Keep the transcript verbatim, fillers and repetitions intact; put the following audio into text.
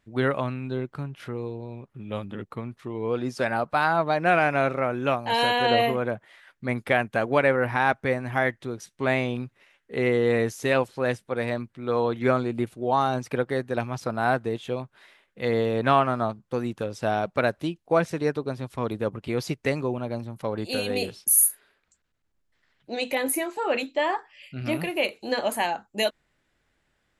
We're under control, under control. Y suena pa, pa, no, no, no, rolón, o sea, te lo Ah, juro. Me encanta. Whatever happened, hard to explain. Eh, Selfless, por ejemplo, You Only Live Once, creo que es de las más sonadas, de hecho. Eh, no, no, no, todito. O sea, para ti, ¿cuál sería tu canción favorita? Porque yo sí tengo una canción favorita y de mi, ellos. mi canción favorita, yo Ujú. creo que, no, o sea, de